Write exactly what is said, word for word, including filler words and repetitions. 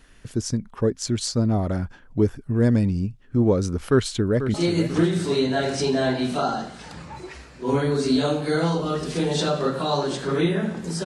Magnificent Kreutzer Sonata with Remenyi, who was the first to recognize. Dated briefly in nineteen ninety-five. Lori was a young girl about to finish up her college career.